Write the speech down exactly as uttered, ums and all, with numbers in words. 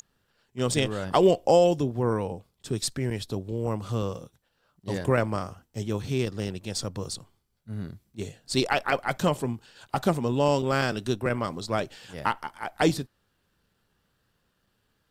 You know what I'm saying? Right. I want all the world to experience the warm hug of yeah. grandma and your head laying against her bosom. Mm-hmm. Yeah. See, I, I I come from I come from a long line of good grandmamas. Like yeah. I, I I used to